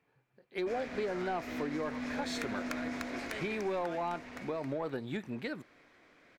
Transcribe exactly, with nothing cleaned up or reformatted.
It won't be enough for your customer. He will want, well, more than you can give.